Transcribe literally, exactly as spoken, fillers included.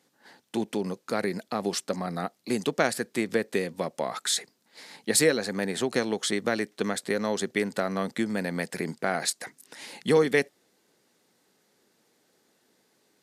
tutun Karin avustamana lintu päästettiin veteen vapaaksi. Ja siellä se meni sukelluksiin välittömästi ja nousi pintaan noin kymmenen metrin päästä. Joi vettä.